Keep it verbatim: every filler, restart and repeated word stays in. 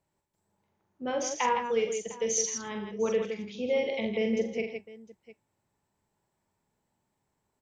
Most athletes at this time would have competed and been depicted